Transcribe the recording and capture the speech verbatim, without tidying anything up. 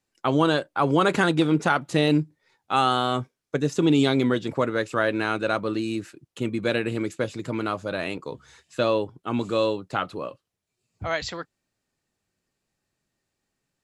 I want to I want to kind of give him top ten, uh, but there's too many young emerging quarterbacks right now that I believe can be better than him, especially coming off of that ankle. So I'm going to go top twelve. All right, so we're